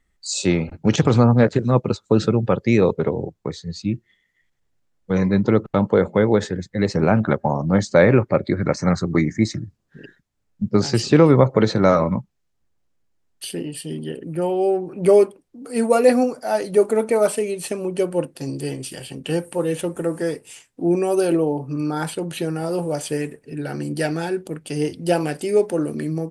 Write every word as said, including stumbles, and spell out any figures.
Sí, muchas personas van a decir, no, pero eso fue solo un partido, pero pues en sí, pues dentro del campo de juego es el- él es el ancla. Cuando no está él, los partidos de la Arsenal son muy difíciles. Entonces, Así yo lo veo es. más por ese lado, ¿no? Sí, sí, ye- yo, yo, igual es un, ah, yo creo que va a seguirse mucho por tendencias, entonces por eso creo que uno de los más opcionados va a ser Lamine Yamal, porque es llamativo por lo mismo